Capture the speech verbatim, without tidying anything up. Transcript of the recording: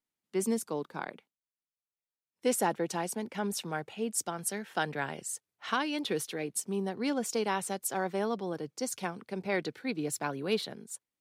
Business Gold Card. This advertisement comes from our paid sponsor, Fundrise. High interest rates mean that real estate assets are available at a discount compared to previous valuations.